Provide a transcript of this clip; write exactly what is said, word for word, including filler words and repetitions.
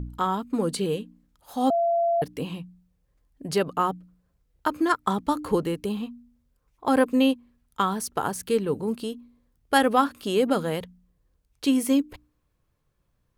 آپ مجھے خوف کرتے ہیں جب آپ اپنا آپا کھو دیتے ہیں اور اپنے آس پاس کے لوگوں کی پرواہ کیے بغیر چیزیں